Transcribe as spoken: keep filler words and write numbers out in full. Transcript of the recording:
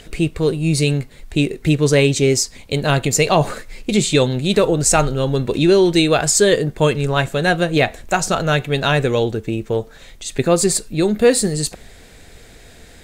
people using pe people's ages in arguments, saying, oh, you're just young, you don't understand at the moment, but you will do at a certain point in your life, whenever. Yeah, that's not an argument either, older people. Just because this young person is just